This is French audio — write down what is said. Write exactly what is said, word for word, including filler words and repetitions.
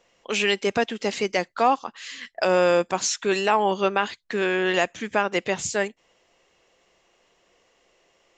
Je n'étais pas tout à fait d'accord euh, parce que là, on remarque que la plupart des personnes